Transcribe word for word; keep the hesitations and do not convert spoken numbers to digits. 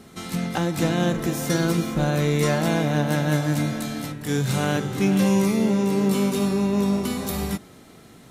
agar kesampaian ke hatimu.